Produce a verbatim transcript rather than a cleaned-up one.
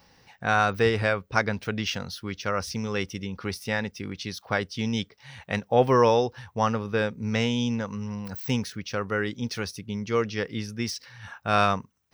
Uh, they have pagan traditions which are assimilated in Christianity, which is quite unique. And overall, one of the main um, things which are very interesting in Georgia is this um,